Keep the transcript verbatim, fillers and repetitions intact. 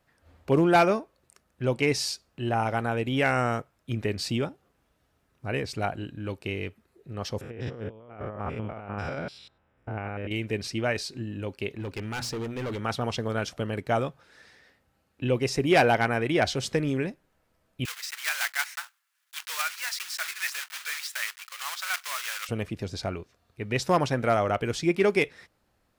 Por un lado, lo que es la ganadería intensiva, ¿vale? Es la, lo que nos ofrece la ganadería intensiva, es lo que, lo que más se vende, lo que más vamos a encontrar en el supermercado. Lo que sería la ganadería sostenible y lo que sería la caza, y todavía sin salir desde el punto de vista ético. No vamos a hablar todavía de los beneficios de salud. De esto vamos a entrar ahora, pero sí que quiero que